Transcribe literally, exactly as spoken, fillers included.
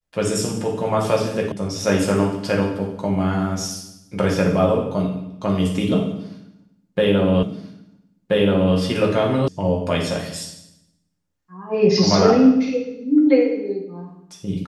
pues es un poco más fácil de entonces ahí suelo ser un poco más reservado con, con mi estilo, pero, pero sí lo que más me gusta o paisajes, Ay, eso como suena la, increíble, Diego. sí,